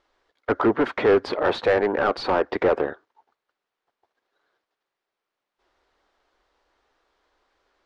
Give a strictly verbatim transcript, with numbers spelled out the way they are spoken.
A group of kids are standing outside together.